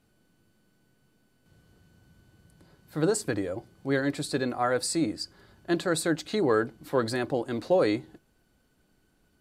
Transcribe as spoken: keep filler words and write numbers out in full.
For this video, we are interested in R F Cs. Enter a search keyword, for example, employee,